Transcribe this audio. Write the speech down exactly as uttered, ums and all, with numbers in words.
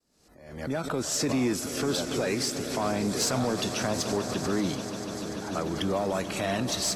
Miyako City is the first place to find somewhere to transport debris. I will do all I can to